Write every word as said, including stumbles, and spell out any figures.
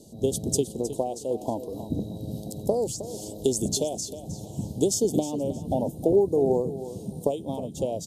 this particular Class A pumper. First is the chassis. This is mounted on a four-door Freightliner chassis.